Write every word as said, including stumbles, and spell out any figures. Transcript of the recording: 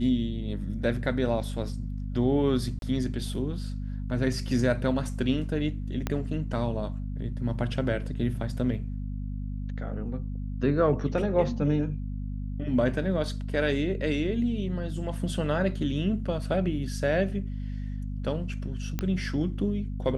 E deve caber lá suas doze, quinze pessoas. Mas aí se quiser até umas trinta, ele, ele tem um quintal lá. Ele tem uma parte aberta que ele faz também. Caramba. Legal, puta negócio também, né? Um baita negócio, porque era ele, é ele e mais uma funcionária que limpa, sabe? E serve. Então, tipo, super enxuto e cobra